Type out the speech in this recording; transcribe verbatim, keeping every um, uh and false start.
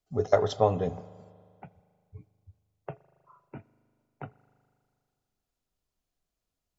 without responding.